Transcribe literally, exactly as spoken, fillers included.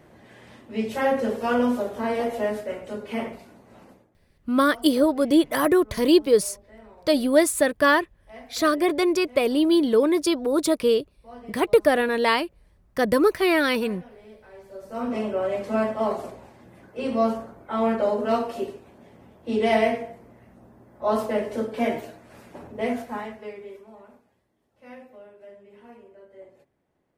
We tried to follow for tire tracks back to camp. मां इहो ॿुधी ॾाढो ठरी पियुसि त यू एस सरकार शागिर्दनि जे तैलीमी लोन जे ॿोझ खे घटि करण लाइ क़दम खंया आहिनि। It was our dog Rocky. He led us back to camp. Next time we'll be more careful when we hide in the den.